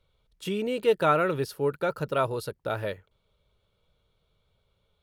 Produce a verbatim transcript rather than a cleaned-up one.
चीनी के कारण विस्फोट का खतरा हो सकता है.